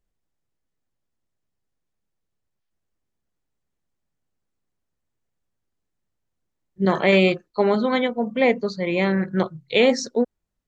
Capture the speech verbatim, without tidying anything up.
No, eh, como es un año completo, serían, no, es un